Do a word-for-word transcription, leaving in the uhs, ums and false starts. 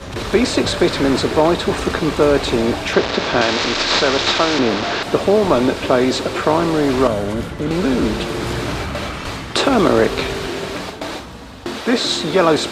B six vitamins are vital for converting tryptophan into serotonin, the hormone that plays a primary role in mood. Turmeric. This yellow